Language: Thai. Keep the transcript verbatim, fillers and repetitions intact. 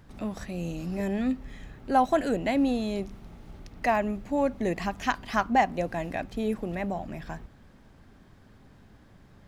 โอเคงั้นเราคนอื่นได้มีการพูดหรือทักทักแบบเดียวกันกับที่คุณแม่บอกไหมคะ